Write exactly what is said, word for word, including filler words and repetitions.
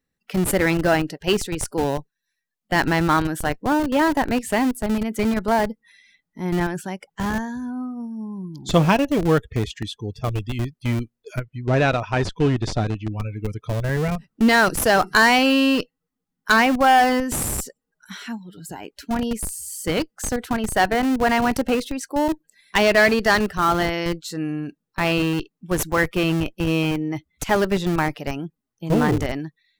considering going to pastry school, that my mom was like, well, yeah, that makes sense. I mean, it's in your blood. And I was like, oh. So how did it work, pastry school? Tell me, do you, do you, uh, you right out of high school, you decided you wanted to go the culinary route? No. So I, I was, how old was I? twenty-six or twenty-seven when I went to pastry school. I had already done college and I was working in television marketing in oh. London.